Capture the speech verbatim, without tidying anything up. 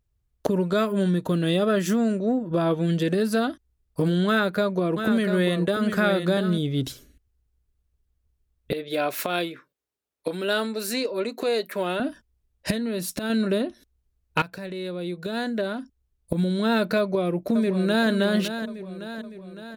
kuruga omu mikono y'abajungu ba Bungyereza omu mwaka gwa rukumi rwenda nkaaga n'ibiri. Ebyafaayo. Omulambuzi orikwetwa Henry Stanley akareeba Uganda omu mwaka gwa rukumi runana